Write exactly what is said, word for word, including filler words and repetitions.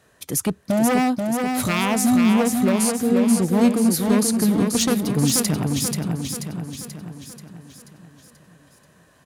Es gibt nur es gibt, es gibt Phrasen, nur Floskeln, Beruhigungsfloskeln und Beschäftigungstherapie.